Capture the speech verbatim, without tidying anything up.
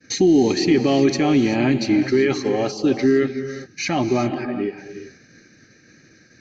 素细胞将沿脊椎和四肢上端排列。